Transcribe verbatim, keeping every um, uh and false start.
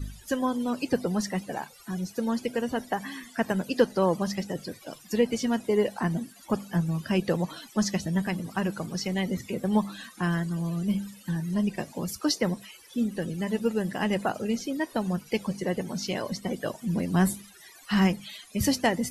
質問の意図ともしかしたら、あの、質問してくださった方の意図と、もしかしたらちょっとずれてしまっている、あの、こあの回答も、もしかしたら中にもあるかもしれないですけれども、あのね、あの何かこう少しでもヒントになる部分があれば嬉しいなと思って、こちらでもシェアをしたいと思います。はい。えそしたらです